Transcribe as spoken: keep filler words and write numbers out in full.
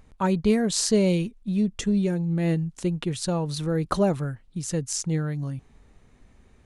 "I dare say you two young men think yourselves very clever," he said sneeringly.